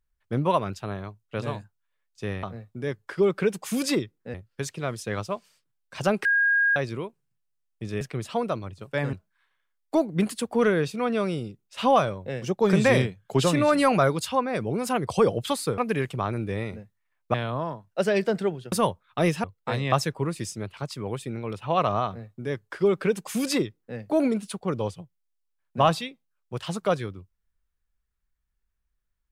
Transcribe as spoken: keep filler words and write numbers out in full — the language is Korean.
멤버가 많잖아요. 그래서 네. 이제 아, 네. 근데 그걸 그래도 굳이 네. 베스킨라빈스에 가서 가장 큰 사이즈로 이제 아이스크림을 사온단 말이죠. 네. 꼭 민트 초코를 신원이 형이 사와요. 네. 무조건이지. 근데 고정이지. 신원이 형 말고 처음에 먹는 사람이 거의 없었어요. 사람들이 이렇게 많은데. 네. 아, 자 일단 들어보죠. 그래서 아니 사, 네. 맛을 고를 수 있으면 다 같이 먹을 수 있는 걸로 사와라. 네. 근데 그걸 그래도 굳이 네. 꼭 민트 초코를 넣어서 네. 맛이 뭐 다섯 가지여도